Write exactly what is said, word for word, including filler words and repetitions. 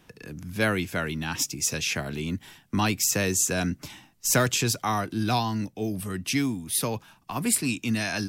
very, very nasty, says Charlene. Mike says um, searches are long overdue. So obviously in a,